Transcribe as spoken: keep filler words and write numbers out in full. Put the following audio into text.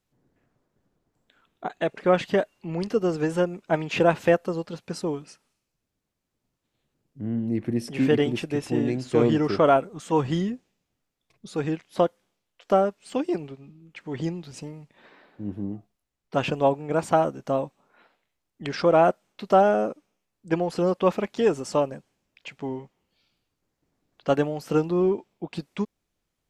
Ah, é porque eu acho que é- muitas das vezes a, a mentira afeta as outras pessoas. Hum, e por isso que, e por Diferente isso que, tipo, desse nem sorrir ou tanto. chorar. O sorrir, o sorrir só tu tá sorrindo, tipo, rindo, assim, Uhum. tá achando algo engraçado e tal. E o chorar, tu tá demonstrando a tua fraqueza só, né? Tipo, tu tá demonstrando o que tu